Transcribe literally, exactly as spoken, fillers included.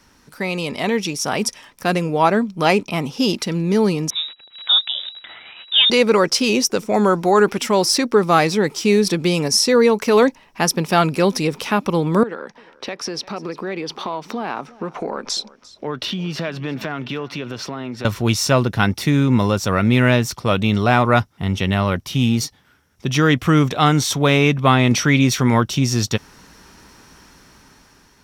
Ukrainian energy sites, cutting water, light, and heat to millions. David Ortiz, the former Border Patrol supervisor accused of being a serial killer, has been found guilty of capital murder. Texas Public Radio's Paul Flav reports. Ortiz has been found guilty of the slayings of Wiselda Cantu, Melissa Ramirez, Claudine Laura, and Janelle Ortiz. The jury proved unswayed by entreaties from Ortiz's defense.